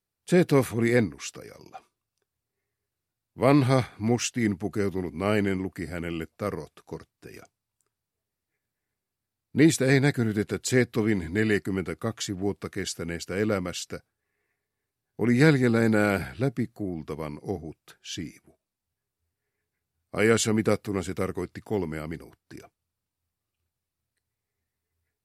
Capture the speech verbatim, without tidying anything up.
Zetov oli ennustajalla. Vanha, mustiin pukeutunut nainen luki hänelle tarot-kortteja. Niistä ei näkynyt, että Zetovin neljäkymmentäkaksi vuotta kestäneestä elämästä oli jäljellä enää läpikuultavan ohut siivu. Ajassa mitattuna se tarkoitti kolmea minuuttia.